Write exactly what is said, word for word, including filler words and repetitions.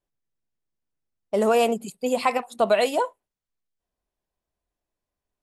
اللي هو يعني تشتهي حاجة مش طبيعية.